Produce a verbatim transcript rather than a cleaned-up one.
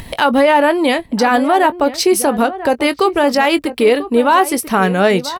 अभयारण्य जानवर आ पक्षी सभक कतेको प्रजाति केर निवास स्थान अछि।